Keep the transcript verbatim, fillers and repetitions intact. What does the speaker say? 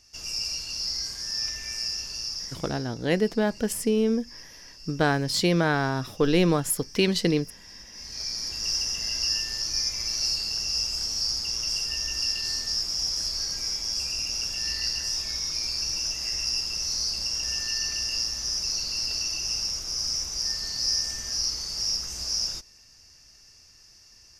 יכולה לרדת מהפסים, באנשים החולים או הסוטים שנמצאים.